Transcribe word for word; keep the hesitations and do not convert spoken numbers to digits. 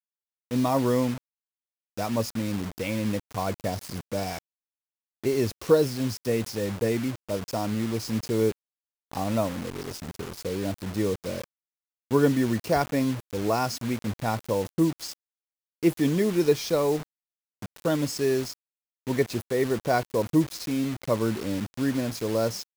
in my room, that must mean the Dane and Nick podcast is back. It is President's Day today, baby. By the time you listen to it, I don't know when they'll be listening to it, so you're going to have to deal with that. We're going to be recapping the last week in Pac twelve hoops. If you're new to the show, the premise is we'll get your favorite Pac twelve hoops team covered in three minutes or less.